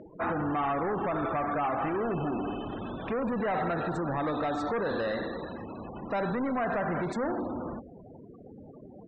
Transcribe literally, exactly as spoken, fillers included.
মারুফান ফাকাফিউহু, কেউ যদি আপনার কিছু ভালো কাজ করে দেয় তার বিনিময়ে তাকে কিছু